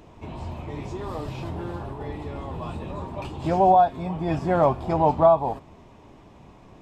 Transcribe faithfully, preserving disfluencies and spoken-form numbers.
Okay, zero, sugar, radio, London. Kilowatt, India, zero, Kilo Bravo.